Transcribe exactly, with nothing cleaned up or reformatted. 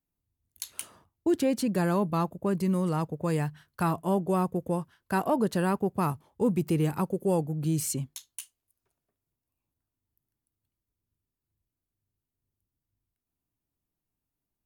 Uchechi gara ọba akwụkwọ dị n'ụlọ akwụkwọ ya ka ọ gụọ akwụkwọ. Ka ọ gụchara akwụkwọ a, o bitere akwụkwọ ọgụgụ isi.